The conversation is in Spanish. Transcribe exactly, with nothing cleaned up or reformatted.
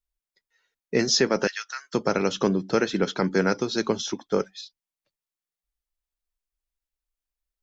En se batalló tanto para los conductores y los campeonatos de constructores.